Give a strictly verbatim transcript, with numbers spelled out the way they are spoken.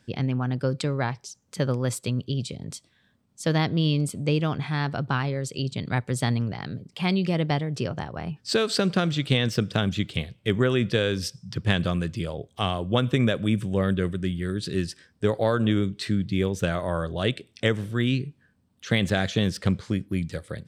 and they want to go direct to the listing agent. So that means they don't have a buyer's agent representing them. Can you get a better deal that way? So sometimes you can, sometimes you can't. It really does depend on the deal. Uh, one thing that we've learned over the years is there are no two deals that are alike. Every transaction is completely different.